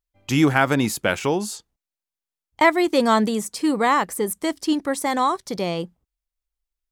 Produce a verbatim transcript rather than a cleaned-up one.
Do you have any specials? Everything on these two racks is fifteen percent off today.